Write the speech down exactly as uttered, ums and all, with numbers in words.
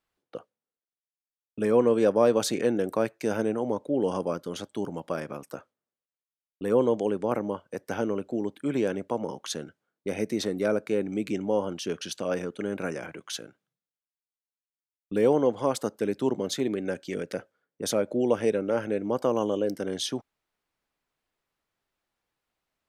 Leonovia vaivasi ennen kaikkea hänen oma kuulohavaitonsa turmapäivältä. Leonov oli varma, että hän oli kuullut yliäänipamauksen ja heti sen jälkeen Migin maahan syöksystä aiheutuneen räjähdyksen. Leonov haastatteli turman silminnäkijöitä ja sai kuulla heidän nähneen matalalla lentäneen Sukhoi